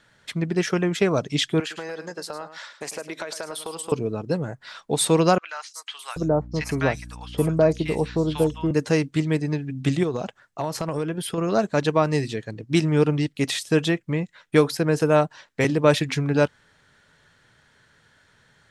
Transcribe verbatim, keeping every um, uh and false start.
Şimdi bir de şöyle bir şey var. İş görüşmelerinde de sana mesela birkaç tane soru soruyorlar, değil mi? O sorular bile aslında tuzak. Bile aslında Senin tuzak. belki de o Senin belki de sorudaki o sorudaki sorduğun detayı bilmediğini bi- biliyorlar ama sana öyle bir soruyorlar ki acaba ne diyecek, hani bilmiyorum deyip geçiştirecek mi, yoksa mesela belli başlı cümleler